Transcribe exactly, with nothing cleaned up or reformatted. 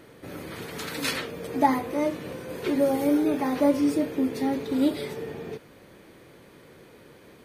दादा रोहन ने दादाजी से पूछा कि